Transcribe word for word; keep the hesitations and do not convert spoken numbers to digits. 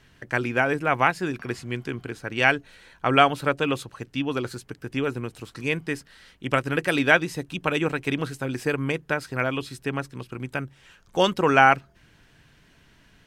La calidad es la base del crecimiento empresarial. Hablábamos hace rato de los objetivos, de las expectativas de nuestros clientes. Y para tener calidad, dice aquí, para ello requerimos establecer metas, generar los sistemas que nos permitan controlar